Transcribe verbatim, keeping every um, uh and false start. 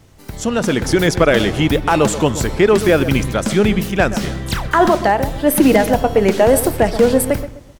Son las elecciones para elegir a los consejeros de administración y vigilancia. Al votar, recibirás la papeleta de sufragio respectiva.